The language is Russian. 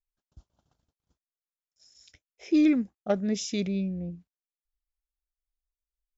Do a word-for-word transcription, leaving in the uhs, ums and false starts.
фильм односерийный